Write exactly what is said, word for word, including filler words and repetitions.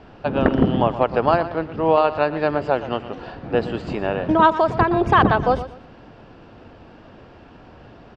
În număr foarte mare pentru a transmite mesajul nostru de susținere. Nu a fost anunțat, a fost